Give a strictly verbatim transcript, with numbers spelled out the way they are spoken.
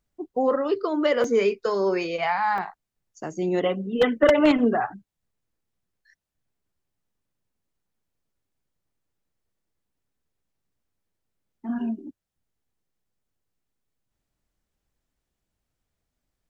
Curvo y con velocidad y todo, vea. Esa señora es bien tremenda. Ay,